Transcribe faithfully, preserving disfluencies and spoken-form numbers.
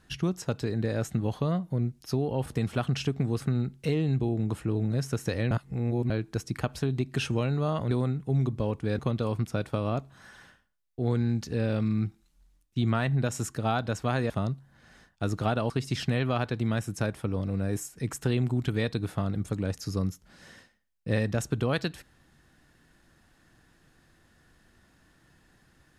Sturz hatte in der ersten Woche und so auf den flachen Stücken, wo es ein Ellenbogen geflogen ist, dass der Ellenbogen halt, dass die Kapsel dick geschwollen war und umgebaut werden konnte auf dem Zeitfahrrad. Und ähm, die meinten, dass es gerade, das war halt ja fahren, also gerade auch richtig schnell war, hat er die meiste Zeit verloren und er ist extrem gute Werte gefahren im Vergleich zu sonst. Äh, das bedeutet